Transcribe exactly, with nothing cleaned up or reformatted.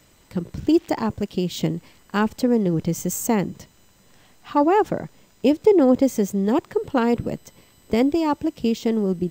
Complete the application after a notice is sent. However, if the notice is not complied with, then the application will be